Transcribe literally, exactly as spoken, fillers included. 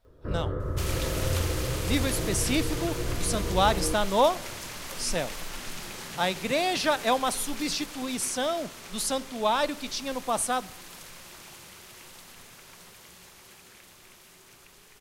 Não. Nível específico, o santuário está no céu. A igreja é uma substituição do santuário que tinha no passado.